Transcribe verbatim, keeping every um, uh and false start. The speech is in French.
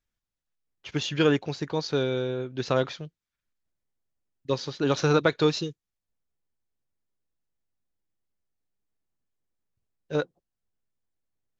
Tu peux subir les conséquences euh, de sa réaction. Dans ce sens, genre ça t'impacte toi aussi. Euh,